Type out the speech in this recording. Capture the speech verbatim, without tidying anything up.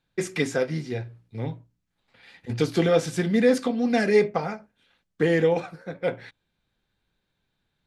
es quesadilla, ¿no? Entonces tú le vas a decir, mira, es como una arepa, pero